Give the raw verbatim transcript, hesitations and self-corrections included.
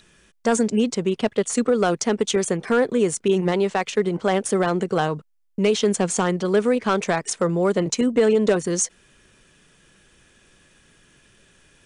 Doesn't need to be kept at super low temperatures and currently is being manufactured in plants around the globe. Nations have signed delivery contracts for more than two billion doses.